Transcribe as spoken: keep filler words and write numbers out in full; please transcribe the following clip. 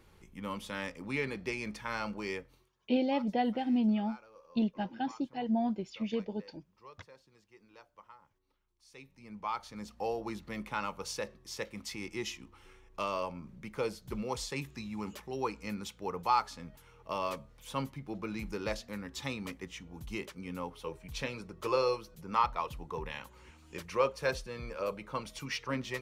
You know what I'm saying? We're in a day and time where Élève d'Albert Maignan, il peint principalement des sujets bretons. Drug testing is getting left behind. Safety in boxing has always been kind of a sec second tier issue um, because the more safety you employ in the sport of boxing, uh, some people believe the less entertainment that you will get, you know? So if you change the gloves, the knockouts will go down. If drug testing uh, becomes too stringent,